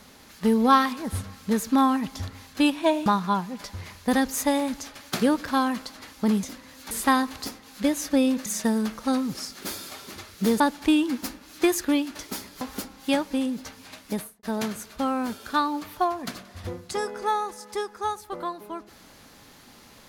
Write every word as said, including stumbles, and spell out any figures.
Be wise, be smart, behave my heart that upset your cart when it's soft, be sweet, so close. Be happy, discreet, your beat is close for comfort, too close, too close for comfort.